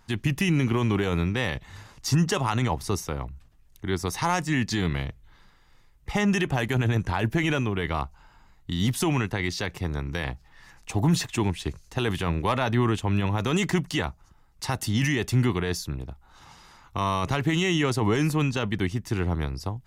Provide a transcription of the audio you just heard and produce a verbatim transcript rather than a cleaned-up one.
이제 비트 있는 그런 노래였는데 진짜 반응이 없었어요. 그래서 사라질 즈음에 팬들이 발견해낸 달팽이란 노래가 이 입소문을 타기 시작했는데 조금씩 조금씩 텔레비전과 라디오를 점령하더니 급기야 차트 일 위에 등극을 했습니다. 어, 달팽이에 이어서 왼손잡이도 히트를 하면서